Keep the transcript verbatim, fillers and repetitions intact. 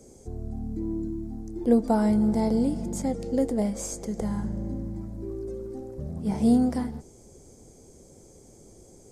luba endal lihtsalt lõdvestuda ja hingata